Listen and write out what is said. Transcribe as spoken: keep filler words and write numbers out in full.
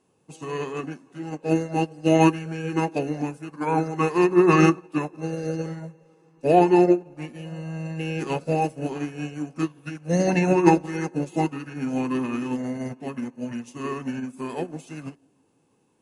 نأتي القوم الظالمين قوم فرعون ألا يتقون قال رب إني أخاف أن يكذبون ويضيق صدري ولا ينطلق لساني فأرسل